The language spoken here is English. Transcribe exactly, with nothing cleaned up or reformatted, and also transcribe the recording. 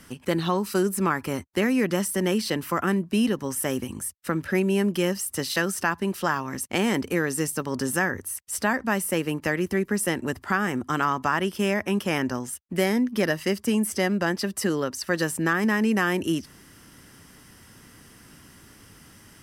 Then Whole Foods Market. They're your destination for unbeatable savings. From premium gifts to show-stopping flowers and irresistible desserts. Start by saving thirty-three percent with Prime on all body care and candles. Then get a fifteen-stem bunch of tulips for just nine ninety-nine each.